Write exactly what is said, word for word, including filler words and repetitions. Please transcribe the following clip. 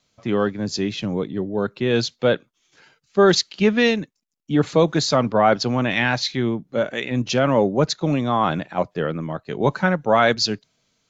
the organization, what your work is. But first, given your focus on bribes, I want to ask you uh, in general, what's going on out there in the market? What kind of bribes are